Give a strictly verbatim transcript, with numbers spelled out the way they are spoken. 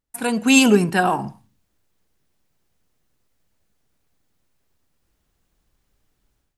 Tranquilo, então.